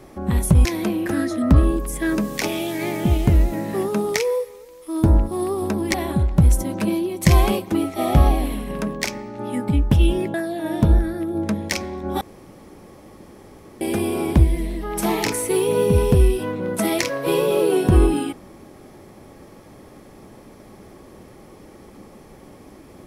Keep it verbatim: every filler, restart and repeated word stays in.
I see, cause you need some air. Ooh, ooh, ooh, yeah. Mister, can you take me there? You can keep on. Taxi, take me.